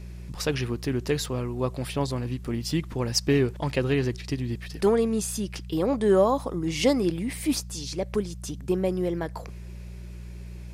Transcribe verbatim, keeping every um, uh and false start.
C'est pour ça que j'ai voté le texte sur la loi confiance dans la vie politique pour l'aspect euh, encadrer les activités du député. Dans l'hémicycle et en dehors, le jeune élu fustige la politique d'Emmanuel Macron.